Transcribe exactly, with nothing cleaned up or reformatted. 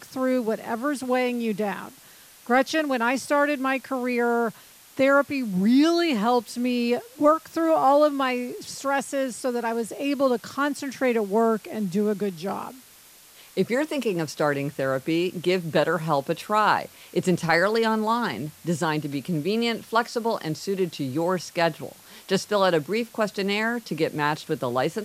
through whatever's weighing you down. Gretchen, when I started my career, therapy really helped me work through all of my stresses so that I was able to concentrate at work and do a good job. If you're thinking of starting therapy, give BetterHelp a try. It's entirely online, designed to be convenient, flexible, and suited to your schedule. Just fill out a brief questionnaire to get matched with a licensed